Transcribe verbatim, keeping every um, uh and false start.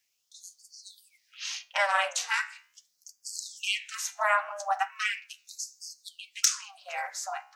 And I attack this brown with a magnet in between here, so I